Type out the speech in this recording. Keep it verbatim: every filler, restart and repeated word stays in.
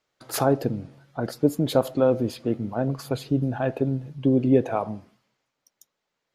Zeiten, als Wissenschaftler sich wegen Meinungsverschiedenheiten duelliert haben.